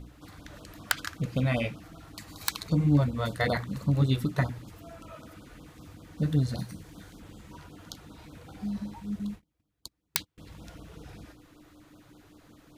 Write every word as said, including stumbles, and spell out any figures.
thì cái này thông nguồn và cài đặt không có gì phức tạp, rất đơn giản.